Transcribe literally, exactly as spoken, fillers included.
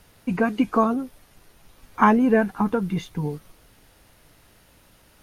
He got the call. Ali ran out of the store.